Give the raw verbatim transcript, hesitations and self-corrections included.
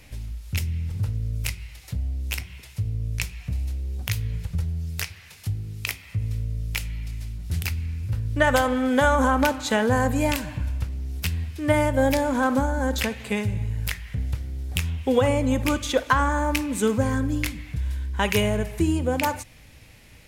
Never know how much I love you, never know how much I care. When you put your arms around me, I get a fever that's